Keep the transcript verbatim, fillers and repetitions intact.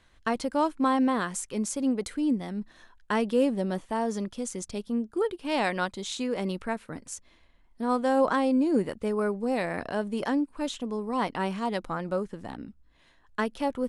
I took off my mask, and sitting between them, I gave them a thousand kisses, taking good care not to shew any preference. And although I knew that they were aware of the unquestionable right I had upon both of them, I kept with